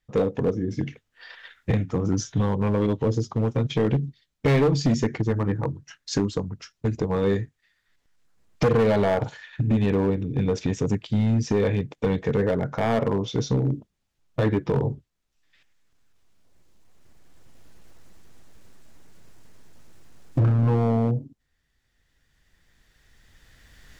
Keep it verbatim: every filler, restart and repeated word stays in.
por así decirlo. Entonces no, no lo veo cosas como tan chévere, pero sí sé que se maneja mucho, se usa mucho el tema de, de regalar dinero en, en las fiestas de quince, hay gente también que regala carros, eso hay de todo. No,